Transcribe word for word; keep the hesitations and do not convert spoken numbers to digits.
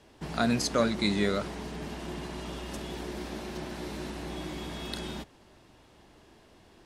Uninstall कीजिएगा।